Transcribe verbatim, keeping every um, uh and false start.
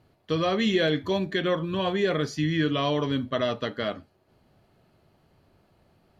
Todavía el Conqueror no había recibido la orden para atacar.